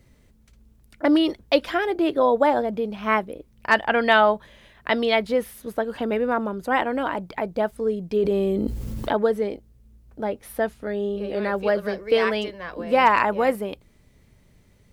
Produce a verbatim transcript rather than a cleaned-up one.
I mean, it kind of did go away. Like, I didn't have it. I, I don't know. I mean, I just was like, okay, maybe my mom's right. I don't know. I, I definitely didn't, I wasn't, like, suffering, yeah, and I wasn't feeling, that way. yeah, I yeah. wasn't.